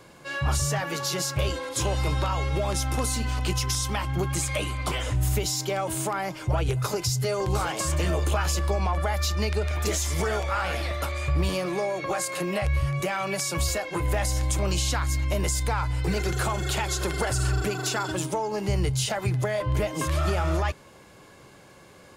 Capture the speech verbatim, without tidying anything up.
A savage just ate, talking about one's pussy, get you smacked with this eight. Fish scale frying while your click still lying. Ain't no plastic on my ratchet, nigga, this real iron. Me and Lord West connect, down in some set with vests. Twenty shots in the sky, nigga come catch the rest. Big choppers rolling in the cherry red Bentley. Yeah, I'm like